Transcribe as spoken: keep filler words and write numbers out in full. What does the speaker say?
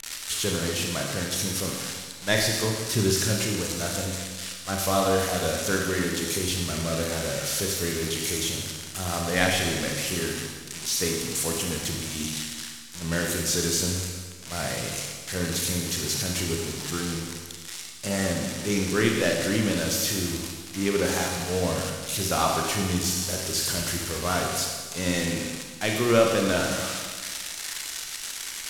generation. My parents came from Mexico to this country with nothing. My father had a third grade education. My mother had a fifth grade education. Um, they actually met here in the state, fortunate to be an American citizen. My parents came to this country with a dream, and they engraved that dream in us to be able to have more because the opportunities that this country provides. And I grew up in a